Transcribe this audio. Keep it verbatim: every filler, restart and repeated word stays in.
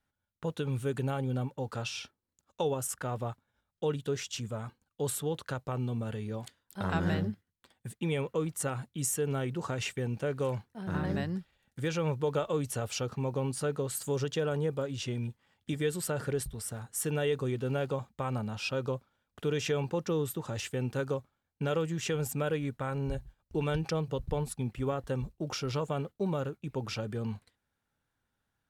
Po tym wygnaniu nam okaż, o łaskawa, o litościwa, o słodka Panno Maryjo. Amen. W imię Ojca i Syna i Ducha Świętego. Amen. Wierzę w Boga Ojca Wszechmogącego, Stworzyciela nieba i ziemi, i w Jezusa Chrystusa, Syna Jego jedynego, Pana naszego, który się począł z Ducha Świętego, narodził się z Maryi Panny, umęczon pod Pąckim Piłatem, ukrzyżowan, umarł i pogrzebion.